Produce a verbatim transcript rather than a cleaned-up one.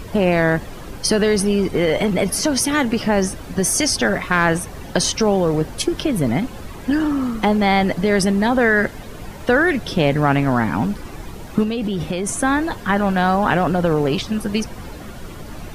hair. So there's these, uh, and it's so sad because the sister has a stroller with two kids in it. And then there's another third kid running around who may be his son. I don't know. I don't know the relations of these